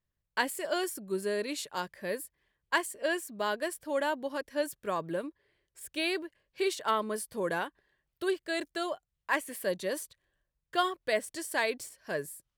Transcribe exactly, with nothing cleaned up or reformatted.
اسہِ ٲس گُزٲرِش اکھ حظ اسہِ ٲس باغس تھوڑا بہت حظ پرابلم سکیب ہِش آمٕژ تھوڑا تُہۍ کٔرۍ تو اسہِ سجسٹ کانٛہہ پیسٹہٕ سایڈس حظ۔